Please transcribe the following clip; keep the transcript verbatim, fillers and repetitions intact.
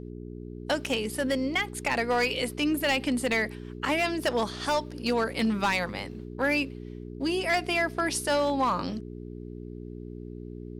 Okay, so the next category is things that I consider items that will help your environment, right? We are there for so long.